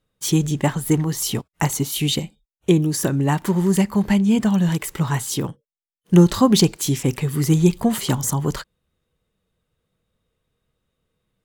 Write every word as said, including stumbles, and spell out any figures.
qui ait diverses émotions à ce sujet. Et nous sommes là pour vous accompagner dans leur exploration. Notre objectif est que vous ayez confiance en votre